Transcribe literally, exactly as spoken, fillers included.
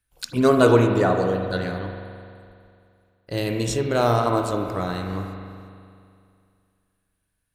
In onda con il diavolo in italiano. E mi sembra Amazon Prime.